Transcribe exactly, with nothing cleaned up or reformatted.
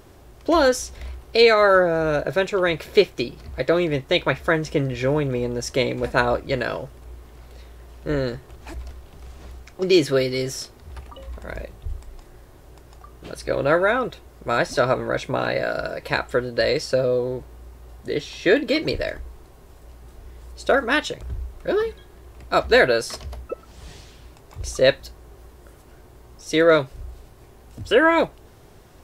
Plus, A R uh, Adventure rank fifty. I don't even think my friends can join me in this game without, you know... Eh. It is what it is. Alright. Let's go another round. Well, I still haven't reached my uh, cap for today, so... This should get me there. Start matching. Really? Oh, there it is. Accept. Zero. Zero!